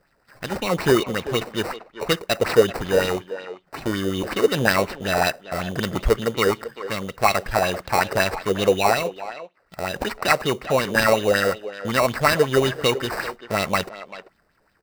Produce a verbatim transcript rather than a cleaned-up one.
I just wanted to, you know, post this quick episode today to sort of announce that I'm going to be taking a break from the Productize podcast for a little while. Uh, it just got to a point now where, you know, I'm trying to really focus uh, my